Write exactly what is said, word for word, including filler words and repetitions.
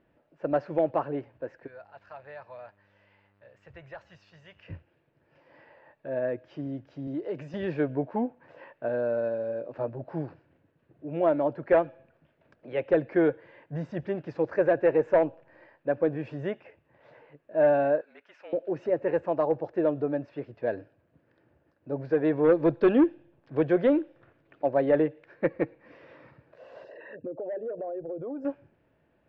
ça m'a souvent parlé, parce qu'à travers euh, cet exercice physique euh, qui, qui exige beaucoup, euh, enfin beaucoup, ou moins, mais en tout cas, il y a quelques disciplines qui sont très intéressantes d'un point de vue physique, euh, mais qui sont aussi intéressantes à reporter dans le domaine spirituel. Donc vous avez vos, votre tenue, vos jogging, on va y aller. Donc on va lire dans Hébreux douze.